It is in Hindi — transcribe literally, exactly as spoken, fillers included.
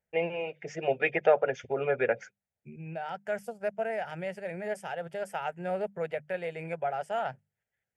नहीं, किसी मूवी की तो अपन स्कूल में भी रख सकते। ना कर सकते, पर हमें ऐसे करेंगे जैसे सारे बच्चे का साथ में हो तो प्रोजेक्टर ले लेंगे बड़ा सा।